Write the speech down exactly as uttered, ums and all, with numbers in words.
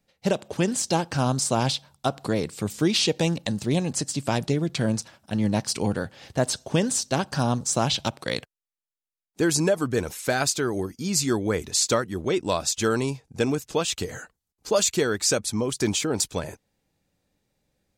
Hit up quince.com slash upgrade for free shipping and three sixty-five day returns on your next order. That's quince.com slash upgrade. There's never been a faster or easier way to start your weight loss journey than with PlushCare. PlushCare accepts most insurance plans.